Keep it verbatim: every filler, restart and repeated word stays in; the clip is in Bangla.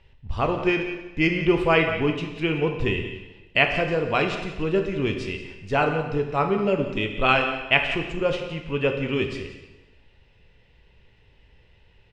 ভারতের টেরিডোফাইট বৈচিত্র্যের মধ্যে এক হাজার বাইশটি প্রজাতি রয়েছে, যার মধ্যে তামিলনাড়ুতে প্রায় একশো চুরাশিটি প্রজাতি রয়েছে।